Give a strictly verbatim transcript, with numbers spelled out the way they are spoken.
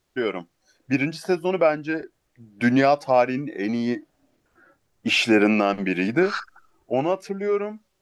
Biliyorum. Birinci sezonu bence dünya tarihinin en iyi işlerinden biriydi. Onu hatırlıyorum.